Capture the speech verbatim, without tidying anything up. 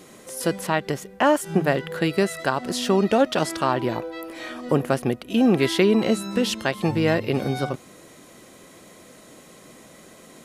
Zur Zeit des Ersten Weltkrieges gab es schon Deutsch-Australier. Und was mit ihnen geschehen ist, besprechen wir in unserem